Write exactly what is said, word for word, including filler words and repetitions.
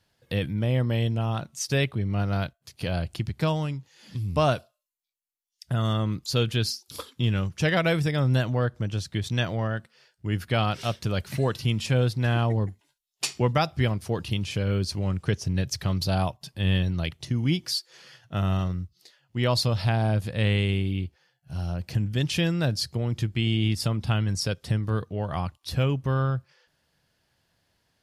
It may or may not stick. We might not uh, keep it going, mm-hmm. but um, so just, you know, check out everything on the network, Majestic Goose Network. We've got up to like fourteen shows now. We're we're about to be on fourteen shows when Crits and Nits comes out in like two weeks. Um, we also have a uh, convention that's going to be sometime in September or October.